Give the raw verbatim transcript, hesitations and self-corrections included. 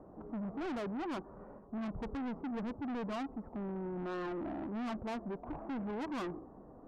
activité, on va dire. Mais on propose aussi du répit de dents puisqu'on a mis en place des courts séjours